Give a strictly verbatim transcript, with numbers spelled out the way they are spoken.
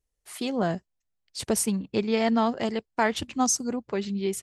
fila. Tipo assim, ele é, no... ele é parte do nosso grupo hoje em dia.